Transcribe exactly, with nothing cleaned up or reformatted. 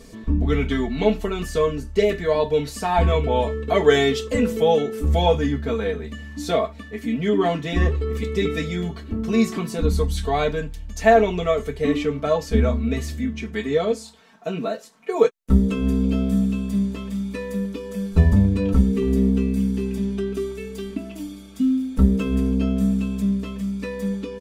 We're going to do Mumford and Sons debut album Sigh No More, arranged in full for the ukulele. So, if you're new around here, if you dig the uke, please consider subscribing, turn on the notification bell so you don't miss future videos, and let's do it!